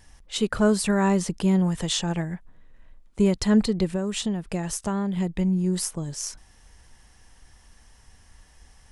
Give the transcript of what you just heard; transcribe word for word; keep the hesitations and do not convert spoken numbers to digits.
She closed her eyes again with a shudder. The attempted devotion of Gaston had been useless.